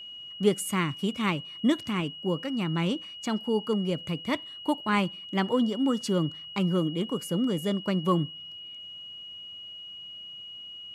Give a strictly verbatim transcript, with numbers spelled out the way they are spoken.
Việc xả khí thải, nước thải của các nhà máy trong khu công nghiệp Thạch Thất, Quốc Oai làm ô nhiễm môi trường, ảnh hưởng đến cuộc sống người dân quanh vùng.